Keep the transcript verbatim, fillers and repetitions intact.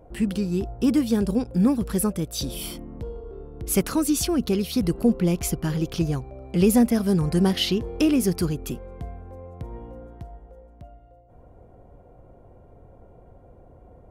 publiés et deviendront non représentatifs. Cette transition est qualifiée de complexe par les clients, les intervenants de marché et les autorités.